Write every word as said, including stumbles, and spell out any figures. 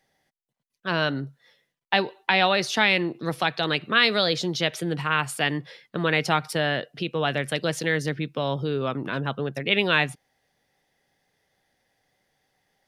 Um, I, I always try and reflect on like my relationships in the past. And, and when I talk to people, whether it's like listeners or people who I'm, I'm helping with their dating lives,